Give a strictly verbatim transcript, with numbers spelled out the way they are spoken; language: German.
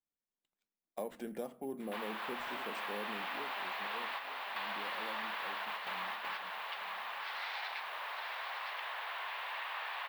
Auf dem Dachboden meiner kürzlich verstorbenen Urgroßmutter haben wir allerhand alten Kram gefunden.